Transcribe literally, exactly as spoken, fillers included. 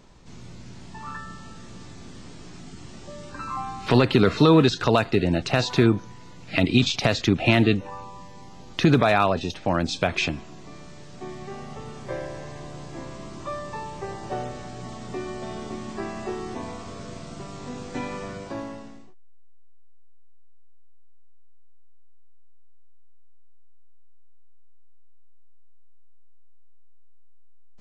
Follicular fluid is collected in a test tube, and each test tube handed to the biologist for inspection.